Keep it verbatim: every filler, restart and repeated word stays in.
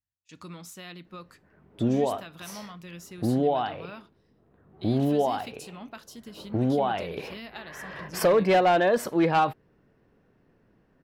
Je commençais à l'époque tout juste What? à vraiment m'intéresser au cinéma d'horreur. Et il faisait Why? effectivement partie des films qui me terrifiaient à la simple idée. So, dear learners, we have